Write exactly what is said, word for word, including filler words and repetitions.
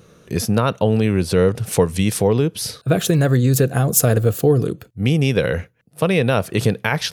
is not only reserved for V for loops. I've actually never used it outside of a for loop. Me neither. Funny enough, it can actually